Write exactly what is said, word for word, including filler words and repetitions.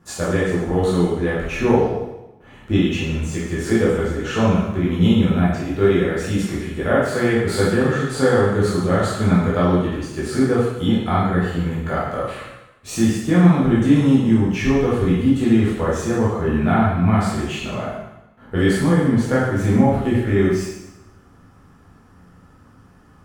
представляет угрозу для пчел. Перечень инсектицидов, разрешенных к применению на территории Российской Федерации, содержится в Государственном каталоге пестицидов и агрохимикатов. Система наблюдений и учета вредителей в посевах льна масличного. Весной в местах зимовки в период